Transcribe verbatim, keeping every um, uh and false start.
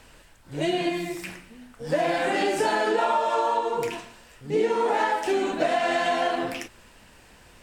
If there is a load you have to bear,